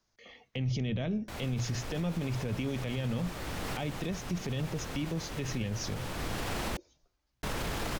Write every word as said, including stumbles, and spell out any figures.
En general, en el sistema administrativo italiano hay tres diferentes tipos de silencio.